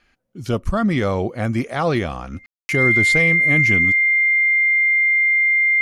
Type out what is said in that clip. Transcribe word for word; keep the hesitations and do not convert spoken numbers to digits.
The Premio and the Allion share the same engines.